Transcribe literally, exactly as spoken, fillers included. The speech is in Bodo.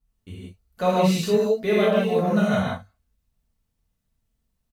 गावनि सिखौ बेबादि अरनो नाङा।